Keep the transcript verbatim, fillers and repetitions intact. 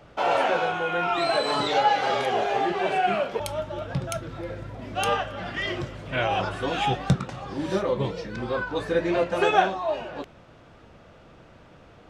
Evo. Udar odličan, udar po sredina telefona.